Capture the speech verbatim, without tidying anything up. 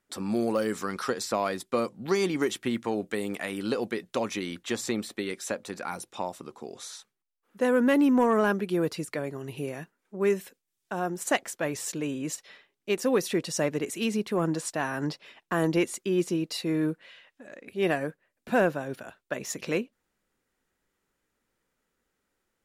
to maul over and criticise, but really rich people being a little bit dodgy just seems to be accepted as par for the course. There are many moral ambiguities going on here. With um, sex-based sleaze, it's always true to say that it's easy to understand and it's easy to, uh, you know, perv over, basically.